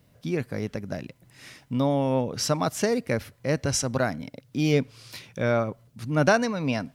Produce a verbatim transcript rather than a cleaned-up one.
кирха и так далее. Но сама церковь — это собрание. И э, на данный момент